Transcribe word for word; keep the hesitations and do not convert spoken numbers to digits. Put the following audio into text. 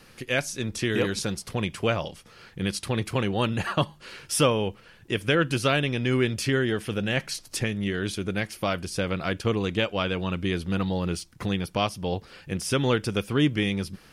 S interior yep. since twenty twelve, and it's twenty twenty-one now. So if they're designing a new interior for the next ten years or the next five to seven, I totally get why they want to be as minimal and as clean as possible. And similar to the three being as